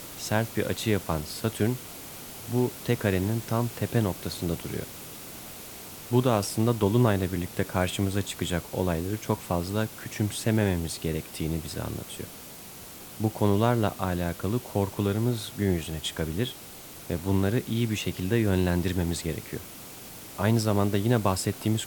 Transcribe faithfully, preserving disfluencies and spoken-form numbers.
sert bir açı yapan Satürn bu T karenin tam tepe noktasında duruyor. Bu da aslında dolunayla birlikte karşımıza çıkacak olayları çok fazla küçümsemememiz gerektiğini bize anlatıyor. Bu konularla alakalı korkularımız gün yüzüne çıkabilir ve bunları iyi bir şekilde yönlendirmemiz gerekiyor. Aynı zamanda yine bahsettiğimiz